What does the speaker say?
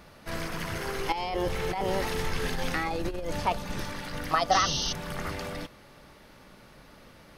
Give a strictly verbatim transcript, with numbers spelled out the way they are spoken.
and then I will check my drum.